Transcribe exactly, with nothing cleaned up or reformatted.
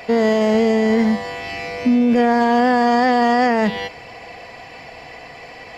गा